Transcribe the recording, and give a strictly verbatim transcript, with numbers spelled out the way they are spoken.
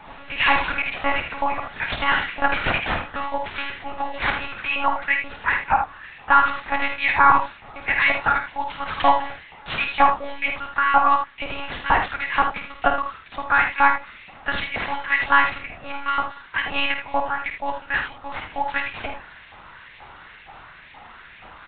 Damit können wir auch in den Einsatzfunktionen sicher unmittelbarer für die Dienstleistungen haben so beitragen, dass die Gesundheitsleistungen immer an jedem Ort angeboten werden, wo sie notwendig sind.